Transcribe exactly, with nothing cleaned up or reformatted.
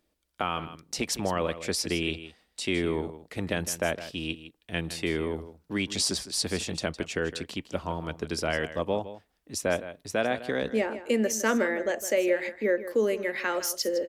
um, takes more electricity to condense that heat and to reach a su- sufficient temperature to keep the home at the desired level. Is that is that accurate? Yeah. In the summer, let's say you're you're cooling your house to